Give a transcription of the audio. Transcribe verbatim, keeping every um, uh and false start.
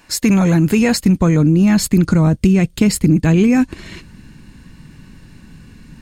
στην Ολλανδία, στην Πολωνία, στην Κροατία και στην Ιταλία.